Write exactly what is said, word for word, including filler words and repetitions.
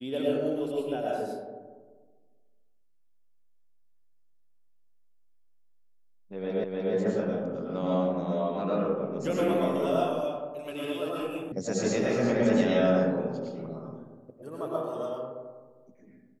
Pide algunos dos claras. Debe, debe, debe ser. No, no, no, no. Yo no me acordaba. El meridiano. Ese sí tiene que me enseñar. Yo no me acordaba.